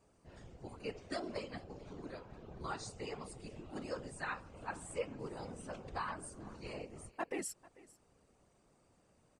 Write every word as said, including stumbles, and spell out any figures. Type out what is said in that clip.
Porque também na cultura nós temos que priorizar a segurança das mulheres. A pessoa